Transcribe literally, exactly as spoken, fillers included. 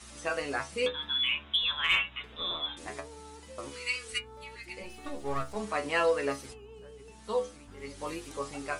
quizá de la serie, la conferencia en la que estuvo acompañado de las esposas de dos líderes políticos en Qatar.